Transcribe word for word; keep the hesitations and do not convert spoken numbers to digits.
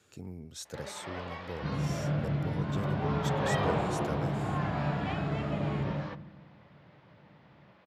nějakým stresu nebo nepohodě nebo úzkostných stavech.